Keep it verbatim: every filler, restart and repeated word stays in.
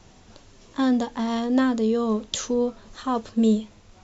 And I need you to help me.